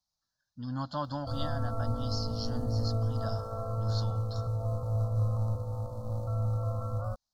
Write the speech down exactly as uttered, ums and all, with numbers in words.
Nous n'entendons rien à manier ces jeunes esprits-là, nous autres.